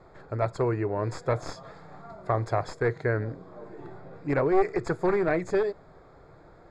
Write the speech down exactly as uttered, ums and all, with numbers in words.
and that's all you want. That's fantastic. And you know, it, it's a funny night.